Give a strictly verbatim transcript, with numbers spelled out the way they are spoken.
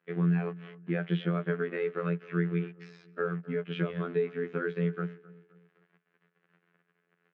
Okay, well now, you have to show up every day for like three weeks, or you have to show up Monday through Thursday for